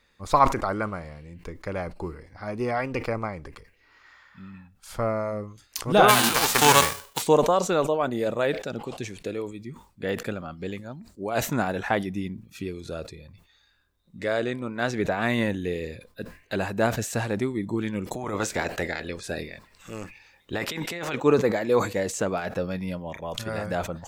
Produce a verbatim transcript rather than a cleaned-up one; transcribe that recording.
صعب تتعلمها يعني انت كلاعب كوره يعني. هذه عندك يا ما عندك يعني. ف لا اسطوره اسطوره ارسنال طبعا هي الرايت. انا كنت شفت له فيديو قاعد يتكلم عن بيلينغهام واثنى على الحاجه دي فيه وذاته يعني. قال انه الناس بتعاين الاهداف السهله دي وبتقول انه الكوره بس قاعد تقع له ساي يعني. لكن كيف الكوره تقع له حكايه سبعة ثمانية مرات في الاهداف المختلفه